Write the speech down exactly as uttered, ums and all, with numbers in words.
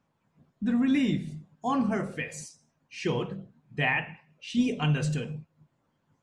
The relief on her face showed that she understood.